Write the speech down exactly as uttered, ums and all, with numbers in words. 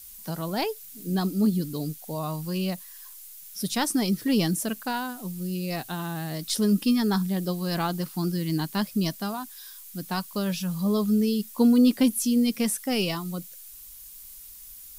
то ролей, на мою думку, ви сучасна інфлюєнсерка, ви е, членкиня наглядової ради фонду Ріната Ахметова, ви також головний комунікаційник ес ка ем. От